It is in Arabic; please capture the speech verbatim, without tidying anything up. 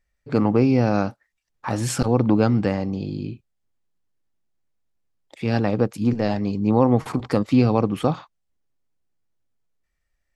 الجنوبية حاسسها برضه جامدة يعني، فيها لعيبة تقيلة يعني. نيمار المفروض كان فيها برضه، صح؟